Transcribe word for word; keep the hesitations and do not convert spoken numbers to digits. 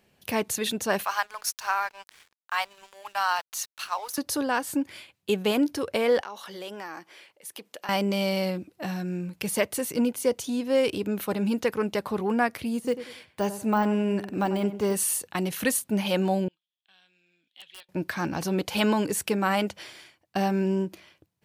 zwischen zwei Verhandlungstagen einen Monat Pause zu lassen, eventuell auch länger. Es gibt eine ähm, Gesetzesinitiative eben vor dem Hintergrund der Corona-Krise, dass man, man nennt es eine Fristenhemmung ähm, erwirken kann. Also mit Hemmung ist gemeint, ähm,